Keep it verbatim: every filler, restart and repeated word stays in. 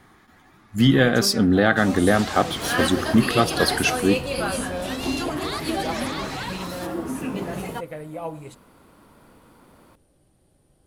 Wie er es im Lehrgang gelernt hat, versucht Niklas das Gespräch.